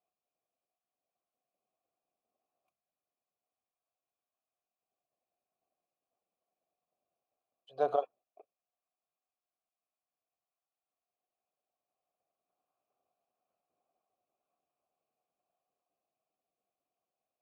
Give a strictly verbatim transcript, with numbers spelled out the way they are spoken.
Je suis d'accord.